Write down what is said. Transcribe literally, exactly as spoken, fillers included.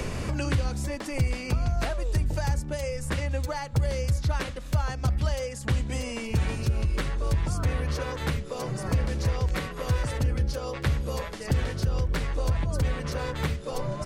New York City, everything fast paced in a rat race, trying to find my place. We be spiritual people, spiritual people, spiritual people, spiritual people, spiritual people.